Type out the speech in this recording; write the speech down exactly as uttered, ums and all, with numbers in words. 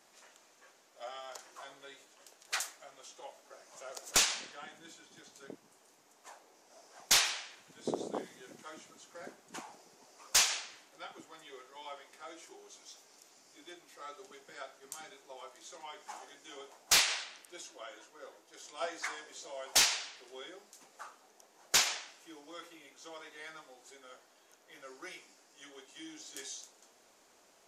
uh, and the and the stop crank. So again, this is just the this is the uh, coachman's crank, and that was when you were driving coach horses. You didn't throw the whip out, you made it lie beside you. You could do it this way as well. It just lays there beside the wheel. If you're working exotic animals in a in a ring, you would use this